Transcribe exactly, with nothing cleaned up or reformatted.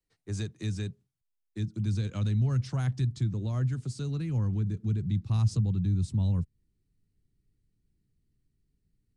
Is it is it is does it are they more attracted to the larger facility, or would it would it be possible to do the smaller?